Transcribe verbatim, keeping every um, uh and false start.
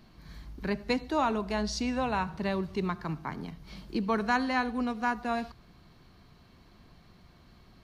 respecto a lo que han sido las tres últimas campañas. Y por darle algunos datos